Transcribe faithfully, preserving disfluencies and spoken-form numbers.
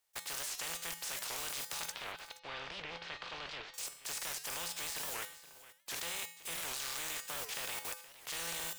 to the Stanford Psychology Podcast, where leading psychologists discuss the most recent work. Today, it was really fun chatting with Jillian